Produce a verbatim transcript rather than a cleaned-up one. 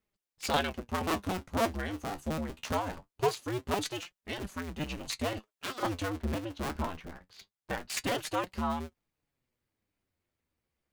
Sign up with promo code PROGRAM for a four-week trial, plus free postage and a free digital scale. Long-term commitments or contracts. That's Stamps dot com.